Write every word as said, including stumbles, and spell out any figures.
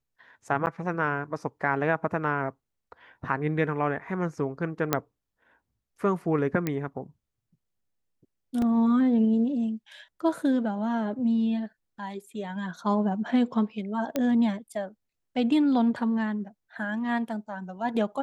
สามารถพัฒนาประสบการณ์แล้วก็พัฒนาแบบฐานเงินเดือนของเราเนี่ยให้มันสูงขึ้นจนแบบเฟื่องฟูเลยก็มีครับผมอ๋ออย่างนี้นี่เองก็คือแบบว่ามีหลายเสียงอ่ะเขาแบบให้ความเห็นว่าเออเนี่ยจะไปดิ้นรนทำงานแบบหางานต่างๆแบบว่าเดี๋ยวก็